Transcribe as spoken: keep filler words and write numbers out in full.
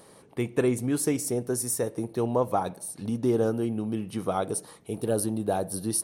tem três mil seiscentas e setenta e uma vagas, liderando em número de vagas entre as unidades do Estado.